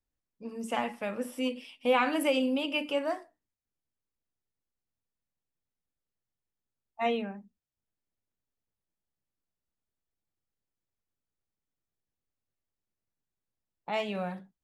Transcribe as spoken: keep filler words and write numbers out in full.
مش عارفة، بصي هي عاملة زي الميجا كده. ايوه. ايوه.